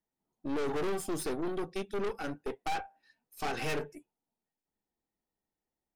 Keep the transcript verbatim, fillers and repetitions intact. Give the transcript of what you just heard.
logró su segundo título ante Pat Flaherty.